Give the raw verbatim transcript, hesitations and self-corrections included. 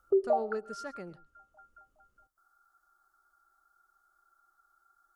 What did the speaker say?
So with the second.